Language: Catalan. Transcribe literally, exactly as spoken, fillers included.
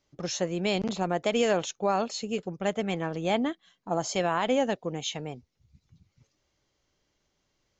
Procediments la matèria dels quals sigui completament aliena a la seva àrea de coneixement.